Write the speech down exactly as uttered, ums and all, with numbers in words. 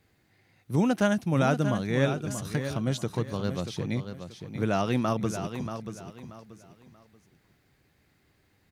והוא נתן את מולד המרגל לשחק חמש דקות ברבע השני, ולהרים ארבע זריקות.